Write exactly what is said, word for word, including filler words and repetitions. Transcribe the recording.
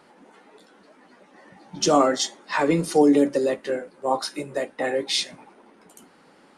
George, having folded the letter, walks in that direction.